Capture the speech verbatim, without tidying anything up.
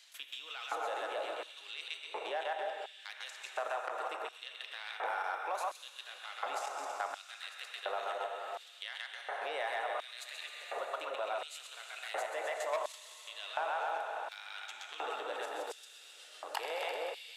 video langsung dari dia yang ditulis, kemudian hanya sekitar enam detik kemudian kita uh, close, kita publish, tambahkan hashtag di dalamnya. Ya, ini ya, penting banget. Silakan hashtag di dalam uh, judul dan juga deskripsi. Oke.